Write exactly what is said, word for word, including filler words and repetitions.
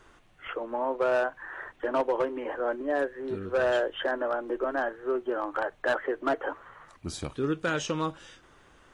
شما و جناب آقای مهرانی عزیز درود. و شنوندگان عزیز و گرانقدر در خدمتم. بسیار درود بر شما.